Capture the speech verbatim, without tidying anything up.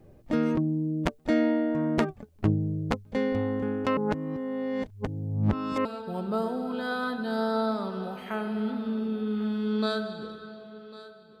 ومولانا محمد